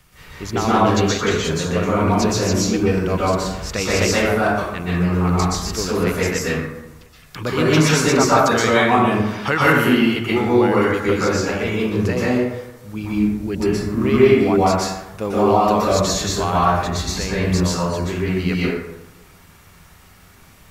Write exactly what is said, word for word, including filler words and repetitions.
His knowledge is richer than the common sense even the dogs stay safer and will not still affect them. But interesting stuff that's going on, and hopefully it will work, because at the end of the day, we would really want the wild dogs to survive and to sustain themselves, really be